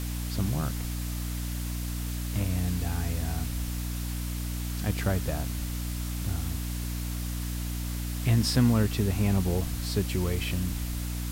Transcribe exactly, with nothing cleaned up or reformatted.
some work. And I uh, I tried that. Uh, and similar to the Hannibal situation,